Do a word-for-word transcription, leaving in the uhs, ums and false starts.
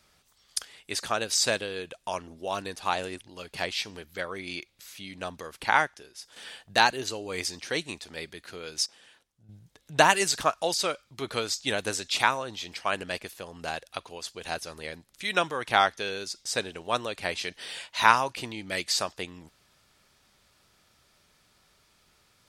is kind of centered on one entirely location with very few number of characters. That is always intriguing to me, because that is also because, you know, there's a challenge in trying to make a film that, of course, it has only a few number of characters centered in one location. How can you make something